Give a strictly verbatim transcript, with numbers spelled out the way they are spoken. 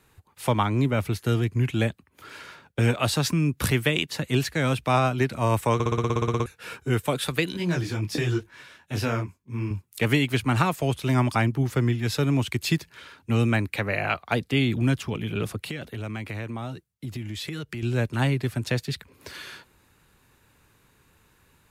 for mange i hvert fald stadigvæk nyt land. Øh, og så sådan privat, så elsker jeg også bare lidt at få øh, folks forventninger ligesom til... Altså, mm, jeg ved ikke, hvis man har forestillinger om regnbuefamilier, så er det måske tit noget, man kan være, ej, det er unaturligt eller forkert, eller man kan have et meget idealiseret billede af, at nej, det er fantastisk.